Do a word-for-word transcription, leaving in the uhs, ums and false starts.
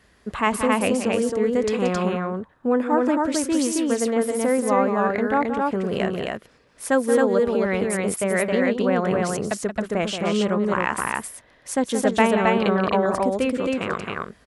Passing hastily through the town, one hardly perceives where the necessary lawyer and doctor can live. So little appearance is there of any dwellings of the professional middle class, such as abound in an old cathedral town.